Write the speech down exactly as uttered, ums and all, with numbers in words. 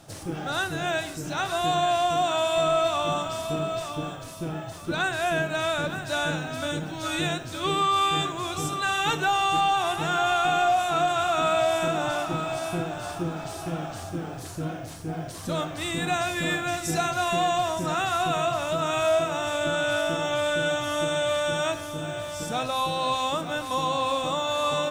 من ای سوار رفتن به کوی دوست ندانم تو می روی به سلامت سلام ما